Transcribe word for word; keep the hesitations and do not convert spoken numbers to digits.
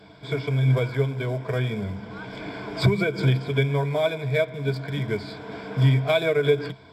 Invasion der Ukraine. Zusätzlich zu den normalen Härten des Krieges, die alle relativ